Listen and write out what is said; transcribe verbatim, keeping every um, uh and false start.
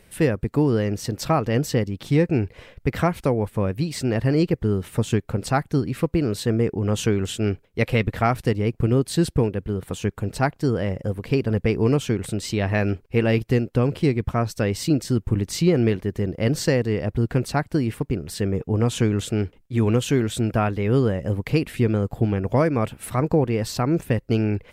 Færd begået af en centralt ansat i kirken, bekræfter over for avisen, at han ikke er blevet forsøgt kontaktet i forbindelse med undersøgelsen. Jeg kan bekræfte, at jeg ikke på noget tidspunkt er blevet forsøgt kontaktet af advokaterne bag undersøgelsen, siger han. Heller ikke den domkirkepræst, der i sin tid politianmeldte den ansatte, er blevet kontaktet i forbindelse med undersøgelsen. I undersøgelsen, der er lavet af advokatfirmaet Kromann Reumert, fremgår det af sammenfatningen,